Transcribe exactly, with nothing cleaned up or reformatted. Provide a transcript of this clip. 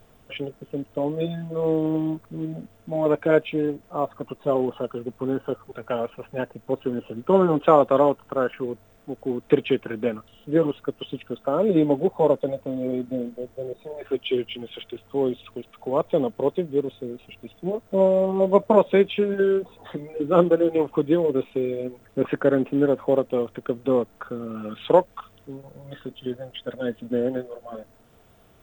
Последните симптоми, но мога да кажа, че аз като цяло сякаш го понесах така с някакви по-силни симптоми, но цялата работа трябваше от около три-четири дена. Вирус като всички останали, има го, хората не, да, да, да не си мислят, че, че не съществува и спекулация, напротив, вирусът не съществува. А, въпросът е, че не знам дали е необходимо да се, да се карантинират хората в такъв дълъг а, срок. Мисля, че един четиринайсет дни е нормален.